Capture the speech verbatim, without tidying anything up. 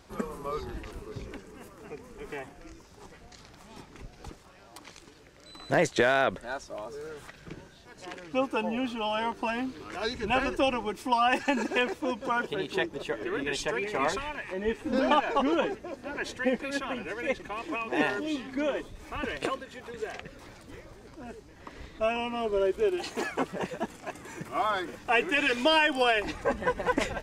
Okay. Nice job. That's awesome. Built unusual airplane. Never thought it would fly, and they flew perfect. Can you check the chart? You're going to check the chart? And it flew good. Not a straight piece on it. Everything's compound curves. It flew good. How the hell did you do that? I don't know, but I did it. All right. I did it my way.